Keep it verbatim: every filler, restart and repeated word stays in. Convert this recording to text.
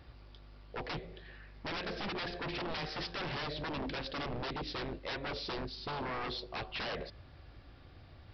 Okay. Now let us see the next question. My sister has been interested in medicine ever since she was a child.